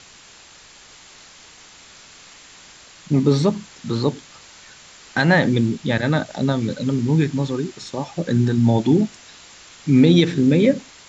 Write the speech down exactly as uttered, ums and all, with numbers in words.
بالظبط بالظبط. انا من يعني انا انا من انا من وجهة نظري الصراحة ان الموضوع مية في المية